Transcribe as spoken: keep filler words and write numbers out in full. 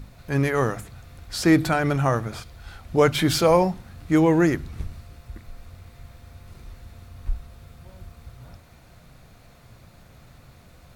in the earth. Seed time and harvest. What you sow, you will reap.